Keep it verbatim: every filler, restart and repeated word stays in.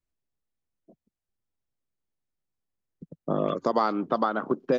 آه طبعا طبعا اخوه